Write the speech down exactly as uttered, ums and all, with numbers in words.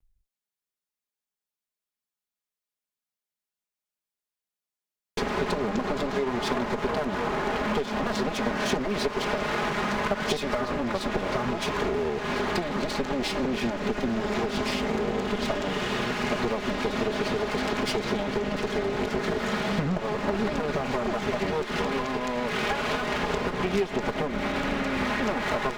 Мы концентрируемся на капитане. То есть у нас задача, все, мы запускаем. Как все там, значит, ты, если будешь уезжать, то ты не бросишь тот самый аккуратный разброс, если это путешествие, то значит, к приезду потом, ну,